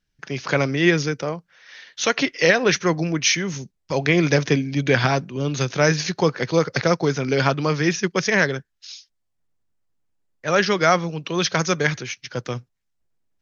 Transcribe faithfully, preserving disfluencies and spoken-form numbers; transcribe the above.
que tem que ficar na mesa e tal. Só que elas, por algum motivo, alguém deve ter lido errado anos atrás e ficou aquela, aquela coisa, leu errado uma vez e ficou sem regra. Elas jogavam com todas as cartas abertas de Catan.